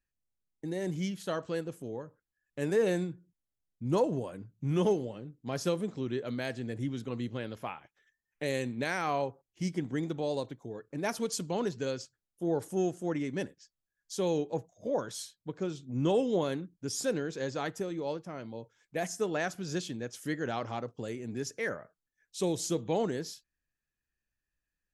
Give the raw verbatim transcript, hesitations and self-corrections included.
And then he started playing the four. And then no one, no one, myself included, imagined that he was going to be playing the five. And now he can bring the ball up the court. And that's what Sabonis does for a full forty-eight minutes. So, of course, because no one, the centers, as I tell you all the time, Mo, that's the last position that's figured out how to play in this era. So Sabonis